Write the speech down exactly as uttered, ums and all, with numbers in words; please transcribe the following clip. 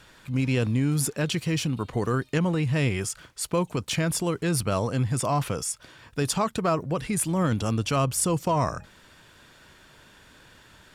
Media news education reporter Emily Hayes spoke with Chancellor Isbell in his office. They talked about what he's learned on the job so far.